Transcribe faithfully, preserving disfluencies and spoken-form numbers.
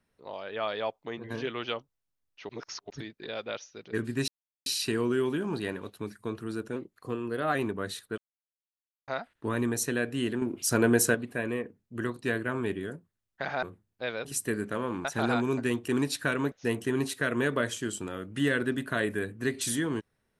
Aa, ya yapmayın Hı-hı. Yücel hocam. Çok sıkıntıydı ya dersleri. Ya bir de şey olayı oluyor mu? Yani otomatik kontrol zaten konuları aynı başlıkları. Ha? Bu hani mesela diyelim sana mesela bir tane blok diyagram veriyor. Evet. İstedi, tamam mı? Senden bunun denklemini çıkarmak denklemini çıkarmaya başlıyorsun abi. Bir yerde bir kaydı. Direkt çiziyor muyuz?